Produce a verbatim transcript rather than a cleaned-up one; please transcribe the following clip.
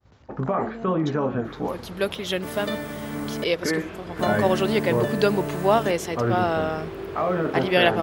qui bloque les jeunes femmes. Et parce que pour, encore aujourd'hui, il y a quand même beaucoup d'hommes au pouvoir et ça aide pas à, à libérer la parole.